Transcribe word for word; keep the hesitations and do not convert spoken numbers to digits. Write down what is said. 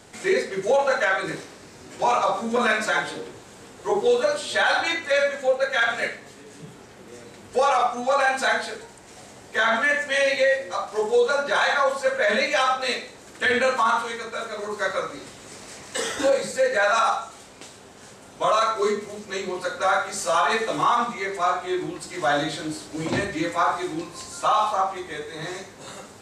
placed before the cabinet for approval and sanction. Proposal shall be placed before the cabinet for approval and sanction. Cabinet में ये proposal जाएगा, उससे पहले ही आपने tender पांच सौ इकहत्तर करोड़ का कर दिया। तो इससे ज्यादा बड़ा कोई प्रूफ नहीं हो सकता कि सारे तमाम जीएफआर के रूल्स की वायलेशंस हुई है। जीएफआर के रूल्स साफ साफ ये कहते हैं